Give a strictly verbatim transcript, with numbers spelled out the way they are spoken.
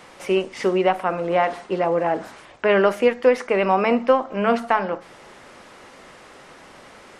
sí, su vida familiar y laboral. Pero lo cierto es que de momento no están los